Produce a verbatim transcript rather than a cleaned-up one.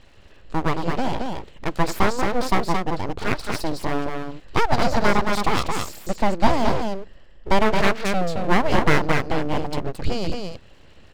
But when you did, and for someone who shows up with imposter syndrome, that relieves a lot of stress, because then they don't have to worry about not being able to repeat